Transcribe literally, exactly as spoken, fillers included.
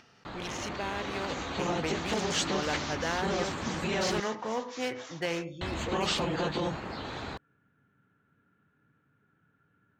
Il sipario, il bellissimo lampadario sono copie degli originali.